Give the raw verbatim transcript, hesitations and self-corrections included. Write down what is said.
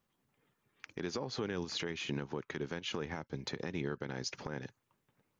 It is also an illustration of what could eventually happen to any urbanized planet.